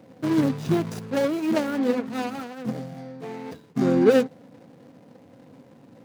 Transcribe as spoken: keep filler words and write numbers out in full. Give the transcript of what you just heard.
the checks played on your heart. Well, if